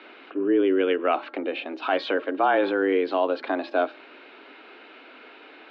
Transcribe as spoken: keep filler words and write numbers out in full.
really, really rough conditions, high surf advisories, all this kind of stuff.